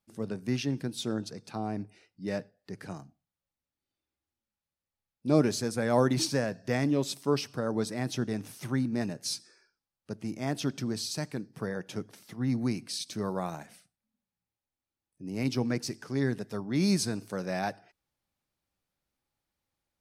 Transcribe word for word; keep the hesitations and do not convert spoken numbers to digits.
for the vision concerns a time yet to come. Notice, as I already said, Daniel's first prayer was answered in three minutes, but the answer to his second prayer took three weeks to arrive. And the angel makes it clear that the reason for that